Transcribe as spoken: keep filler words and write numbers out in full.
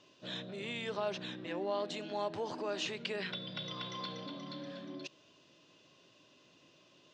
Mirage, miroir, dis-moi pourquoi je suis que